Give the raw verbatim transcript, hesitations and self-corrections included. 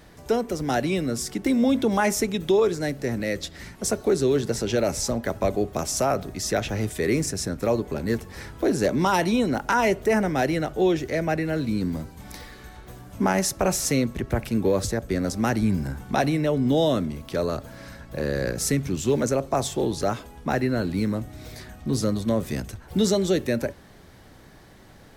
tantas Marinas que tem muito mais seguidores na internet. Essa coisa hoje dessa geração que apagou o passado e se acha a referência central do planeta. Pois é, Marina, a eterna Marina, hoje é Marina Lima. Mas para sempre, para quem gosta, é apenas Marina. Marina é o nome que ela é, sempre usou, mas ela passou a usar Marina Lima nos anos noventa. Nos anos oitenta...